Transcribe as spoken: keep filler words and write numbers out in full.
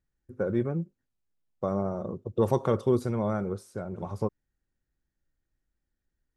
تقريبا. فانا كنت بفكر ادخل السينما يعني، بس يعني ما حصلش.